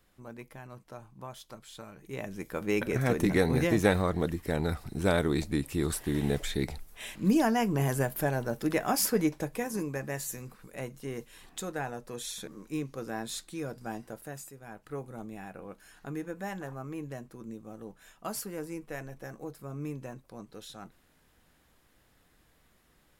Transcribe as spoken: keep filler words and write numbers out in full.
Harmadikán ott a vastapsal jelzik a végét. Hát hogy igen, ugye? tizenharmadikán a záró és díjkiosztó ünnepség. Mi a legnehezebb feladat? Ugye az, hogy itt a kezünkbe veszünk egy csodálatos, impozáns kiadványt a fesztivál programjáról, amiben benne van minden tudnivaló. Az, hogy az interneten ott van minden pontosan.